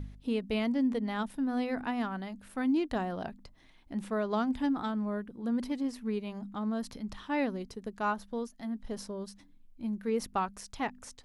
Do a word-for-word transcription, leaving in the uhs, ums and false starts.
He abandoned the now familiar Ionic for a new dialect, and for a long time onward limited his reading almost entirely to the Gospels and Epistles in Griesbach's text.